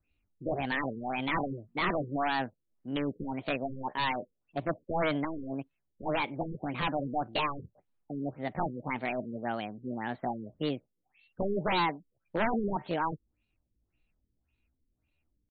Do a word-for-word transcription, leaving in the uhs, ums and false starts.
get him out of there. And that was, that was more of me trying to figure out, alright, if it's four to nine, we got Jennifer and Hubbard both down, and this is a perfect time for Aiden to go in, you know, so he's, he's, uh, warming up to us.